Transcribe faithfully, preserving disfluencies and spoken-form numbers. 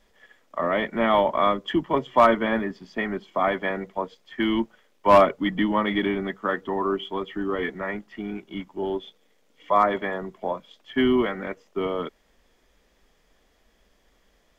All right, now uh, two plus five n is the same as five n plus two, but we do want to get it in the correct order, so let's rewrite it. nineteen equals five n plus two, and that's the